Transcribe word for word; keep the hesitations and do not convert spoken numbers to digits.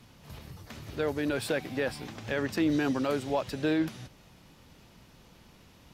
There will be no second guessing. Every team member knows what to do.